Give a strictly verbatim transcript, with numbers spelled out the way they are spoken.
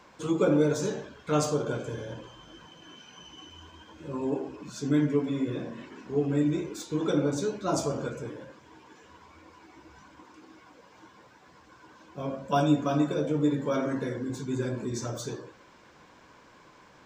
Through conveyor से transfer करते हैं। वो सीमेंट जो भी है वो मेनली स्क्रू कन्वेयर से ट्रांसफ़र करते हैं। अब पानी पानी का जो भी रिक्वायरमेंट है मिक्स डिज़ाइन के हिसाब से